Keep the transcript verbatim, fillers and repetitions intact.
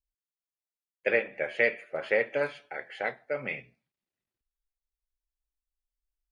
Trenta-set facetes exactament.